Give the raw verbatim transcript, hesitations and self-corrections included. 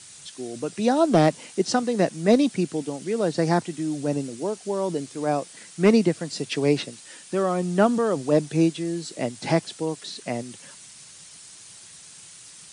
school. But beyond that, it's something that many people don't realize they have to do when in the work world and throughout many different situations. There are a number of web pages and textbooks and